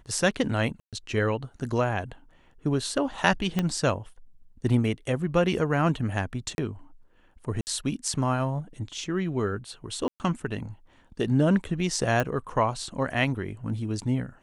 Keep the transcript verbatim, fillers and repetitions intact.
The second knight was Gerald the Glad, who was so happy himself that he made everybody around him happy too, for his sweet smile and cheery words were so comforting that none could be sad or cross or angry when he was near.